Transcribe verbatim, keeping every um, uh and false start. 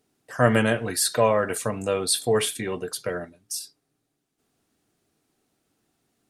permanently scarred from those force field experiments.